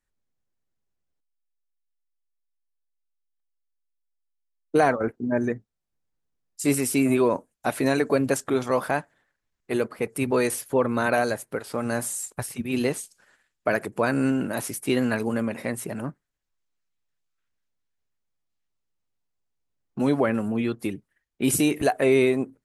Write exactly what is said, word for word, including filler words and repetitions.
Claro, al final de... Sí, sí, sí, digo, a final de cuentas Cruz Roja, el objetivo es formar a las personas, a civiles, para que puedan asistir en alguna emergencia, ¿no? Muy bueno, muy útil. Y sí, la- eh,